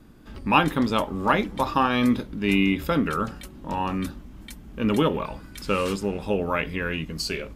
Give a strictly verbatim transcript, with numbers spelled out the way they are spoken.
Mine comes out right behind the fender on in the wheel well. So there's a little hole right here, you can see it.